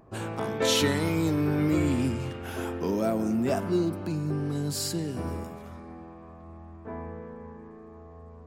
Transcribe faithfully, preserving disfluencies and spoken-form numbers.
Unchain me, or I will never be myself.